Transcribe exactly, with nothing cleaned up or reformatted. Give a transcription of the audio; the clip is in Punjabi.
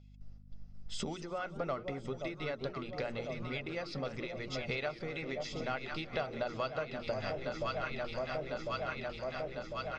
ਸੂਝਵਾਨ ਬਨਾਉਟੀ ਬੁੱਧੀ ਦੀਆਂ ਤਕਨੀਕਾਂ ਨੇ ਮੀਡੀਆ ਸਮੱਗਰੀ ਵਿੱਚ ਹੇਰਾਫੇਰੀ ਵਿੱਚ ਨਾਟਕੀ ਢੰਗ ਨਾਲ ਵਾਧਾ ਕੀਤਾ ਹੈ।